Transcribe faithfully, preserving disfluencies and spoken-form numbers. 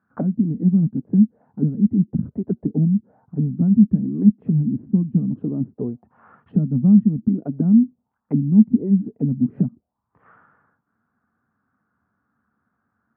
הסתכלתי מעבר לקצה, אני ראיתי את תחתית התאום, אני הבנתי את האמת של היסוד של המחשבה הסטואית, שהדבר שמפיל אדם אינו כאב אלא בושה.